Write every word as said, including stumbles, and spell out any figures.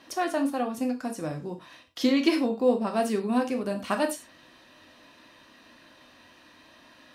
철장사라고 생각하지 말고 길게 보고 바가지 요금하기보단 다 같이